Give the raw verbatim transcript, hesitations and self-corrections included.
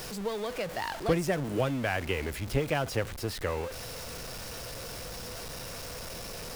We'll look at that. Let's but he's had one bad game. If you take out San Francisco...